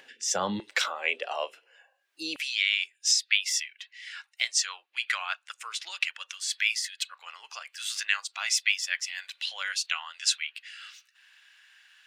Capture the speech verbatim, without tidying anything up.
some kind of E V A spacesuit. And so we got the first look at what those spacesuits are going to look like. This was announced by SpaceX and Polaris Dawn this week.